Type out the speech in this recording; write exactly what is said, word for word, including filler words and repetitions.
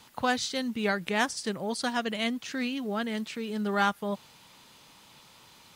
question, be our guest, and also have an entry, one entry in the raffle